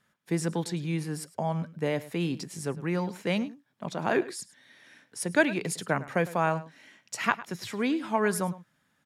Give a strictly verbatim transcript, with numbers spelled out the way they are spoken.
visible to users on their feed. This is a real thing, not a hoax. So go to your Instagram profile, tap the three horizontal